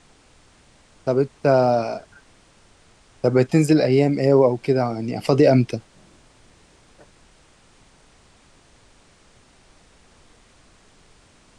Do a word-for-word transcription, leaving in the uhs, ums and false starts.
طب انت، طب بتنزل ايام ايه او كده يعني، فاضي امتى؟